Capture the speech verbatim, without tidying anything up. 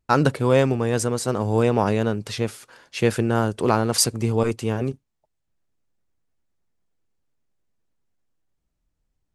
عندك هواية مميزة مثلا او هواية معينة انت شايف شايف انها تقول على نفسك دي هوايتي يعني؟